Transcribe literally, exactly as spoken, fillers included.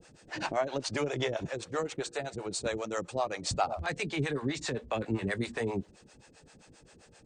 All right, let's do it again. As George Costanza would say when they're applauding, stop. I think you hit a reset button and everything